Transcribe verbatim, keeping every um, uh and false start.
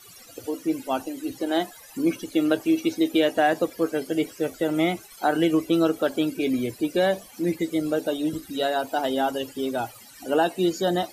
बहुत ही important question है। Mixed chamber use किस लिए किया जाता है? तो प्रोटेक्टेड स्ट्रक्चर में अर्ली रूटिंग और कटिंग के लिए, ठीक है, मिक्स्ड चेम्बर का यूज किया जाता है, याद रखिएगा। अगला क्वेश्चन है